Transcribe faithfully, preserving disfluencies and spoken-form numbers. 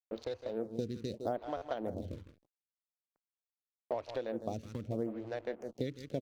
છે સંયુક્ત રીતે આઠમા સ્થાને છે. ઓસ્ટ્રેલિયન પાસપોર્ટ હવે યુનાઇટેડ સ્ટેટ્સ